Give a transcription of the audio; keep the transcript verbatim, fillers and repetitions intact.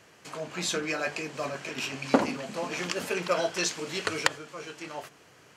y compris celui à laquelle, dans lequel j'ai milité longtemps. Et je voudrais faire une parenthèse pour dire que je ne veux pas jeter l'enfant.